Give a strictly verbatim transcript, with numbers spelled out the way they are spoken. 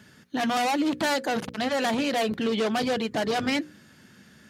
La nueva lista de canciones de la gira incluyó mayoritariamente